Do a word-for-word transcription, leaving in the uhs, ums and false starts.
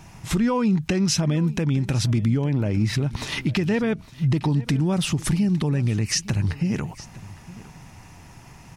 Sufrió intensamente mientras vivió en la isla y que debe de continuar sufriéndola en el extranjero.